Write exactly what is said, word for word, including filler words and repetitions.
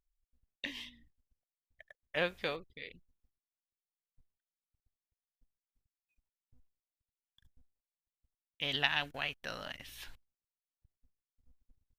Ok, ok. El agua y todo eso.